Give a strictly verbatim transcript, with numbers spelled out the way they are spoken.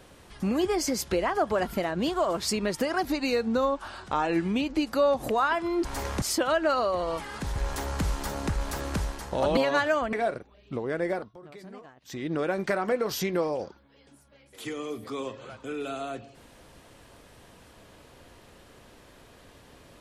muy desesperado por hacer amigos. Y me estoy refiriendo al mítico Juan Solo. Oh, bien, Alón. Lo voy a negar. Porque no, negar? Sí, no eran caramelos, sino... Chocolate.